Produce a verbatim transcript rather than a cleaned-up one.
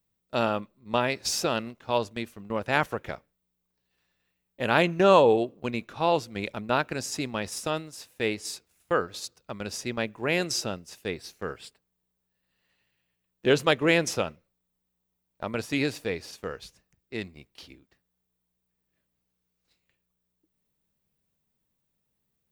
um, my son calls me from North Africa. And I know when he calls me, I'm not going to see my son's face first. I'm going to see my grandson's face first. There's my grandson. I'm going to see his face first. Isn't he cute?